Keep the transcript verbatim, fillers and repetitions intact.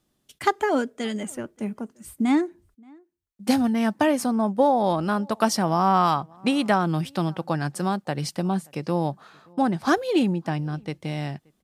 肩を打ってるんですよっていうことですね。でもね、やっぱりその某なんとか社はリーダーの人のところに集まったりしてますけど、もうねファミリーみたいになってて、